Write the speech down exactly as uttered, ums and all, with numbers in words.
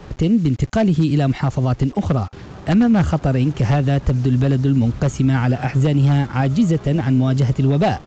بانتقاله إلى محافظات أخرى. أمام خطر كهذا تبدو البلد المنقسمة على أحزانها عاجزة عن مواجهة الوباء،